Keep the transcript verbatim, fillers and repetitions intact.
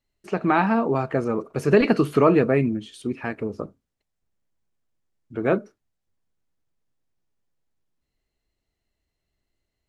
لك معاها وهكذا بقى. بس بالتالي كانت استراليا باين مش السويد حاجه كده صح؟ بجد؟